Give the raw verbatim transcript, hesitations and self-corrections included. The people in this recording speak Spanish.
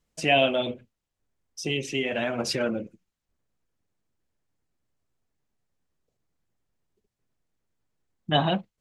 Demasiado loco. Sí, sí, era demasiado loco. Ajá.